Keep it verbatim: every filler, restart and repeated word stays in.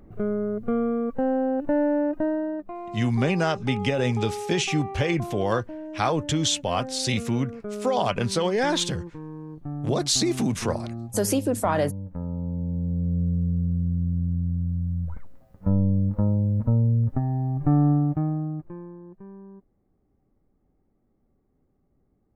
You may not be getting the fish you paid for. How to spot seafood fraud. And so he asked her, what's seafood fraud? So seafood fraud is